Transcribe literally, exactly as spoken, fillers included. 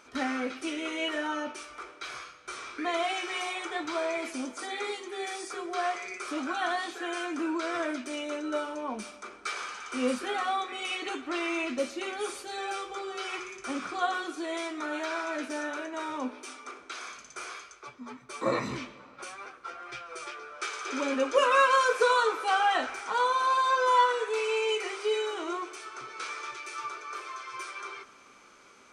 Pack it up. Maybe the place will take this away. So where should the world belong? You tell me to breathe, that you still believe. And closing my eyes, I know. When the world's on fire, all I need is you.